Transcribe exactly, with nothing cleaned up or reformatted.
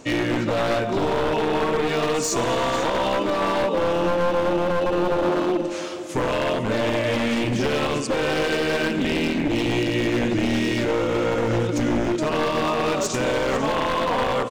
Hear that glorious song of old, from angels bending near the earth to touch their hearts.